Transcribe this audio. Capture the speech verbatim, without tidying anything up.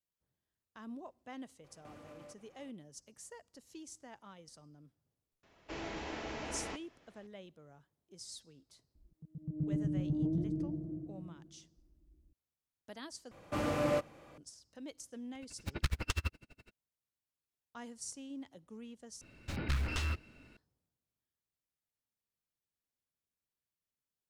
And what benefit are they to the owners except to feast their eyes on them? The sleep of a labourer is sweet, whether they eat little or much. But as for the permits them no sleep. I have seen a grievous